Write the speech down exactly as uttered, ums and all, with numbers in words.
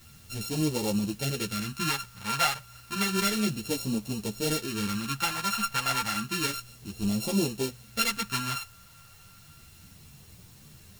el Fondo Iberoamericano de Garantías, REGAR, inauguraron el vigésimo quinto Foro Iberoamericano de Sistema de Garantías y Financiamiento para Pequeñas